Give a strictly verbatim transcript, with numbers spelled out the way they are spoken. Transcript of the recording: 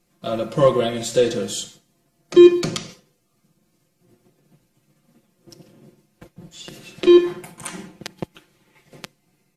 uh, the programming status.